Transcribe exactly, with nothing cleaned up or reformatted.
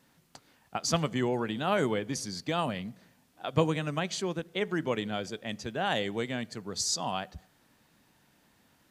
Uh, some of you already know where this is going, uh, but we're going to make sure that everybody knows it. And today we're going to recite